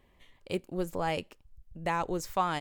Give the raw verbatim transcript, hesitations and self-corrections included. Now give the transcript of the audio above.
It was like, that was fun.